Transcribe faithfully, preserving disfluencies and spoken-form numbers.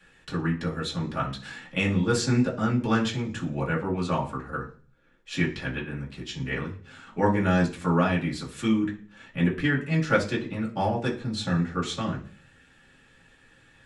to read to her sometimes, and listened unblenching to whatever was offered her. She attended in the kitchen daily, organized varieties of food, and appeared interested in all that concerned her son.